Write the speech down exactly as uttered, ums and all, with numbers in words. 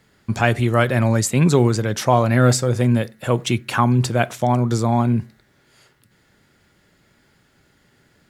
on paper you wrote down all these things, or was it a trial and error sort of thing that helped you come to that final design?